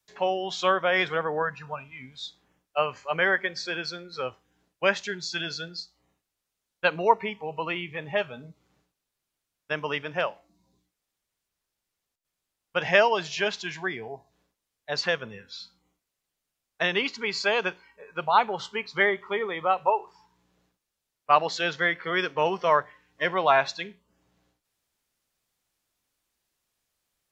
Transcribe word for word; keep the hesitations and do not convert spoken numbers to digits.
polls, surveys, whatever words you want to use, of American citizens, of Western citizens, that more people believe in heaven than believe in hell. But hell is just as real as heaven is. And it needs to be said that the Bible speaks very clearly about both. The Bible says very clearly that both are everlasting.